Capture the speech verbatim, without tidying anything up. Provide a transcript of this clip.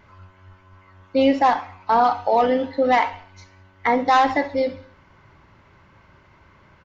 These are all incorrect and are simply